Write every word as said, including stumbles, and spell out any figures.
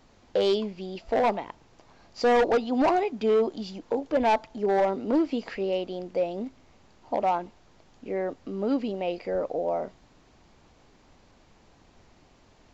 A V format. So what you want to do is you open up your movie creating thing, hold on, your movie maker, or